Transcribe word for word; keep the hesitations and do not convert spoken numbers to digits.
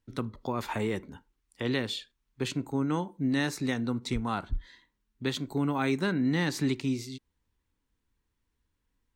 نطبقوها في حياتنا. علاش؟ باش نكونوا الناس اللي عندهم ثمار، باش نكونوا ايضا الناس اللي كي